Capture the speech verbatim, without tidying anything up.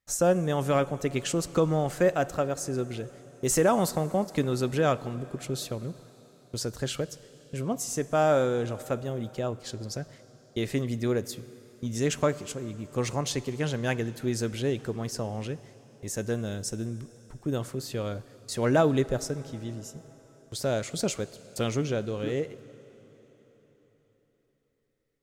personne, mais on veut raconter quelque chose, comment on fait à travers ces objets. Et c'est là où on se rend compte que nos objets racontent beaucoup de choses sur nous. Je trouve ça très chouette. Je me demande si c'est pas euh, genre Fabien Olicard ou quelque chose comme ça qui avait fait une vidéo là-dessus. Il disait que je crois que je crois, quand je rentre chez quelqu'un, j'aime bien regarder tous les objets et comment ils sont rangés. Et ça donne, ça donne beaucoup d'infos sur, euh, sur là où les personnes qui vivent ici. Je trouve ça, je trouve ça chouette. C'est un jeu que j'ai adoré.